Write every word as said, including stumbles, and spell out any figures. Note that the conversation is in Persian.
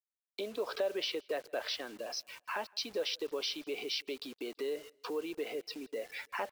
این دختر به شدت بخشنده است. هر چی داشته باشی بهش بگی بده، فوری بهت میده. حتی